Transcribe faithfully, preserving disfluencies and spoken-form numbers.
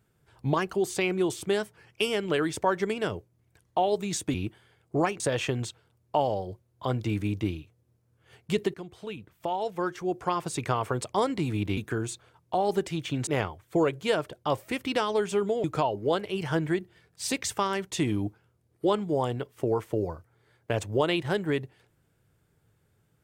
Michael Samuel Smith, and Larry Spargimino. All these speed write sessions, all on D V D. Get the complete Fall Virtual Prophecy Conference on D V D, all the teachings now, for a gift of fifty dollars or more. You call one eight hundred, six five two, one one four four. That's one eight hundred,